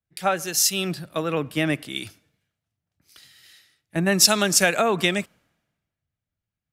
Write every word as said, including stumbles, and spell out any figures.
because it seemed a little gimmicky. And then someone said, oh, gimmick.